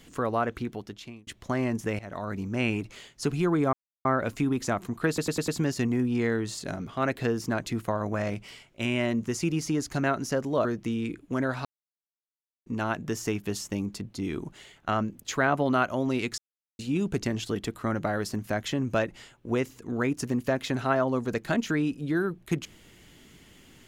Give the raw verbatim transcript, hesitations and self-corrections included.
for a lot of people to change plans they had already made. So here we are. Are a few weeks out from Christmas and New Year's. Um, Hanukkah's not too far away. And the C D C has come out and said, look, the winter holiday is not the safest thing to do. Um, travel not only exposes you potentially to coronavirus infection, but with rates of infection high all over the country, you're could